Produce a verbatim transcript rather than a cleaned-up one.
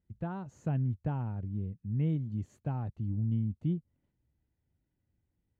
sanitarie negli Stati Uniti